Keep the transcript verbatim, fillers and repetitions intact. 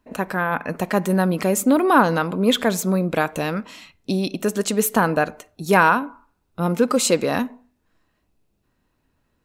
taka, taka dynamika jest normalna, bo mieszkasz z moim bratem i, i to jest dla ciebie standard. Ja mam tylko siebie